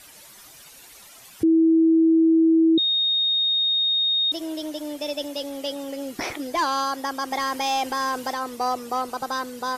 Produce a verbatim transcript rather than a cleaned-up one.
Ding ding ding ding ding ding ding ding dum dum bum bum bum bum bum bum bum bum bum bum.